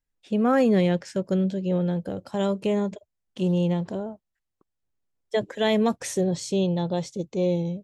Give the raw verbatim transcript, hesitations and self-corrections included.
ひまわりの約束の時もなんかカラオケの時になんか、じゃあクライマックスのシーン流してて、